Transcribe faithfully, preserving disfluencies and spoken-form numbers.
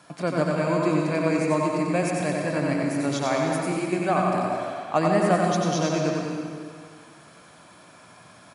Treba da melodiju treba izvoditi bez preterane izražajnosti i vibrata, ali ne zato što želi da